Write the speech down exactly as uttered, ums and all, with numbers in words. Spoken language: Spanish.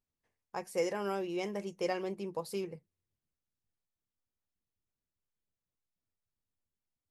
Acceder a una nueva vivienda es literalmente imposible.